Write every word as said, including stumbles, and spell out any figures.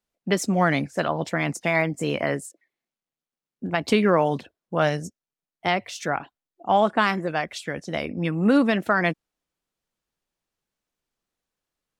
this morning, said all transparency, is my two-year-old was extra, all kinds of extra today. You know, moving furniture.